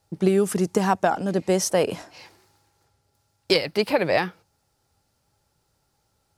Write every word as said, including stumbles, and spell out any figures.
blive, fordi det har børnene det bedste af? Ja, det kan det være.